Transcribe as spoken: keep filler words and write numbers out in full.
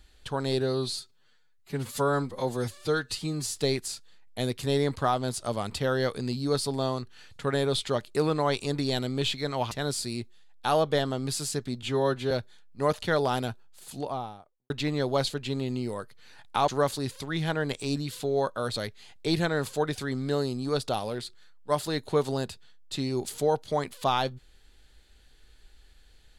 tornadoes confirmed over thirteen states and the Canadian province of Ontario. In the U S alone, tornadoes struck Illinois, Indiana, Michigan, Ohio, Tennessee, Alabama, Mississippi, Georgia, North Carolina, uh, Virginia, West Virginia, New York. Out roughly three hundred eighty-four, or sorry, eight hundred forty-three million U S dollars, roughly equivalent to four point five